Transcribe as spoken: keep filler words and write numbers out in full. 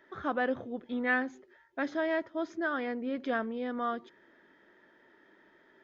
خبر خوب این است و شاید حسن آینده جمعی ما